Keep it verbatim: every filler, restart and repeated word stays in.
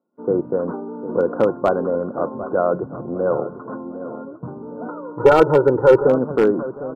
station with a coach by the name of Doug Mills. Doug has been coaching for